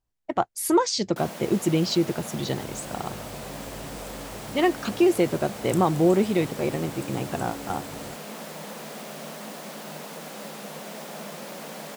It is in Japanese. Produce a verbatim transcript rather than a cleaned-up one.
やっぱスマッシュとかって打つ練習とかするじゃないですか。で、なんか下級生とかって、まあ、ボール拾いとかやらないといけないから、